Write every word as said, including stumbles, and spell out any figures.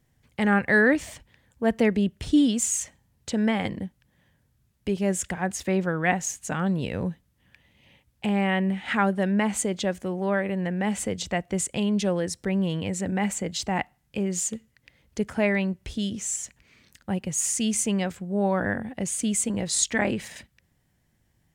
And on earth, let there be peace to men, because God's favor rests on you. And how the message of the Lord and the message that this angel is bringing is a message that is declaring peace, like a ceasing of war, a ceasing of strife.